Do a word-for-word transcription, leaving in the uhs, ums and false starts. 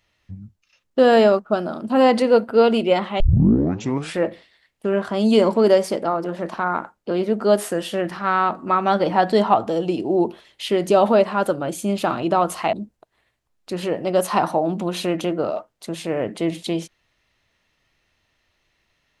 对，有可能他在这个歌里边还就是就是很隐晦的写到，就是他有一句歌词是他妈妈给他最好的礼物是教会他怎么欣赏一道彩，就是那个彩虹不是这个就是这这